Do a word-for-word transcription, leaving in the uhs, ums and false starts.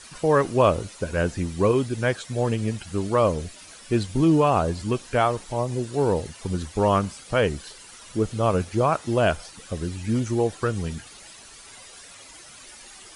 For it was that as he rode the next morning into the Row, his blue eyes looked out upon the world from his bronzed face with not a jot less of his usual friendliness.